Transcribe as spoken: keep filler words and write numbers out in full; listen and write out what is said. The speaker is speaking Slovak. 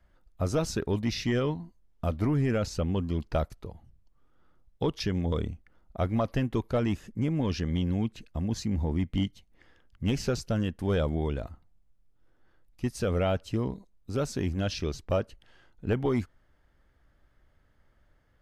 A zase odišiel a druhý raz sa modlil takto. Otče môj, ak ma tento kalich nemôže minúť a musím ho vypiť, nech sa stane tvoja vôľa. Keď sa vrátil, zase ich našiel spať, lebo ich